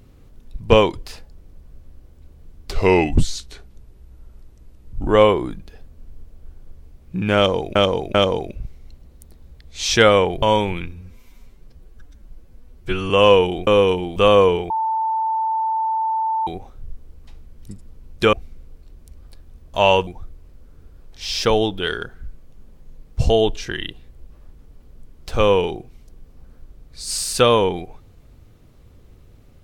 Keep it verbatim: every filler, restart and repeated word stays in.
boat, toast, road, no, no, no, show, own, below, low, low, do, all, shoulder, poultry, toe, so,